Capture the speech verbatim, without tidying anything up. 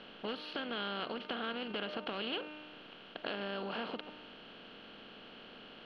بص انا قلت هعمل دراسات عليا، أه وهاخد